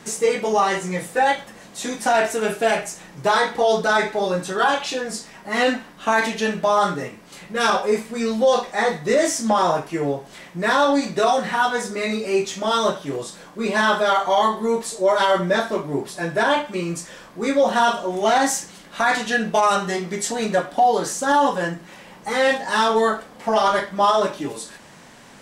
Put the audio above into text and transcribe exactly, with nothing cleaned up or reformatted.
Stabilizing effect, two types of effects, dipole-dipole interactions and hydrogen bonding. Now, if we look at this molecule, now we don't have as many H molecules. We have our R groups or our methyl groups, and that means we will have less hydrogen bonding between the polar solvent and our product molecules.